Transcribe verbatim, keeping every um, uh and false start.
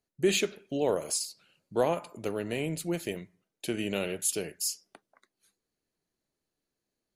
Bishop Lauras brought the remains with him to the United States.